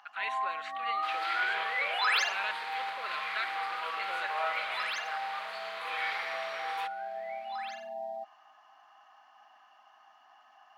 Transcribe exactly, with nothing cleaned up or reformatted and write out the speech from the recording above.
Eisler, Studeničov, odpovedal, takto sa to nedovedal.